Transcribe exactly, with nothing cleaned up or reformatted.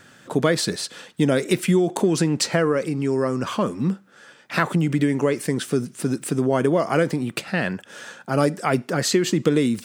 basis. You know, if you're causing terror in your own home, how can you be doing great things for for the, for the wider world? I don't think you can. And I, I, I seriously believe